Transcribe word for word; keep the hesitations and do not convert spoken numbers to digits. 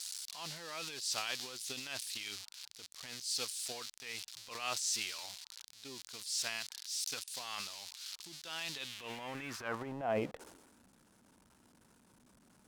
On her other side was the nephew, the Prince of Forte Braccio, Duke of San Stefano, who dined at Belloni's every night.